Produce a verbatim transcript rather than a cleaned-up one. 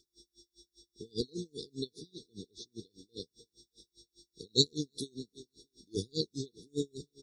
وعلم أن فيكم رسول الله ولكن بهذه الروح